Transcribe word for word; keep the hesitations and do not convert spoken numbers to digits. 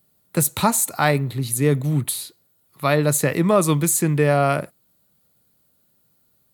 das passt eigentlich sehr gut, weil das ja immer so ein bisschen der